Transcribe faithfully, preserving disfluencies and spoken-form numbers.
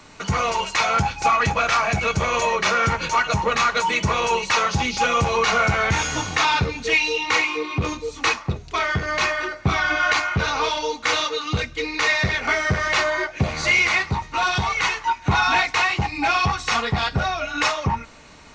Poster, sorry, but I had to vote her like a pornography poster. She showed her apple bottom jean boots with the fur, fur. The whole club was looking at her. She hit the floor. Next thing you know, shawty got no load.